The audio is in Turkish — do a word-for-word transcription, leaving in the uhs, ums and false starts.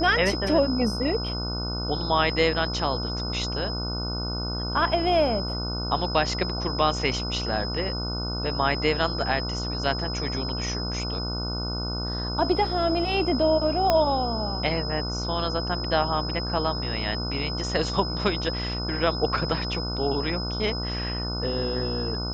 Nereden Evet çıktı evet. o yüzük? Onu Mahidevran çaldırtmıştı. Aa evet. Ama başka bir kurban seçmişlerdi. Ve Mahidevran da ertesi gün zaten çocuğunu düşürmüştü. Aa bir de hamileydi doğru o. Evet, sonra zaten bir daha hamile kalamıyor yani. Birinci sezon boyunca Hürrem o kadar çok doğuruyor ki eee,